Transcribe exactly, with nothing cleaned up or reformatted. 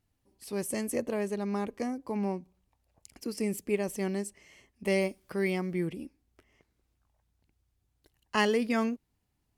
su esencia a través de la marca como sus inspiraciones de Korean Beauty. Ale Young